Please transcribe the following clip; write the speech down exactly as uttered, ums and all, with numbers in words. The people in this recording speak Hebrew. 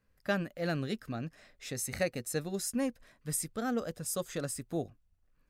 כאן אלן ריקמן, ששיחק את סוורוס סנייפ, וסיפרה לו את הסוף של הסיפור.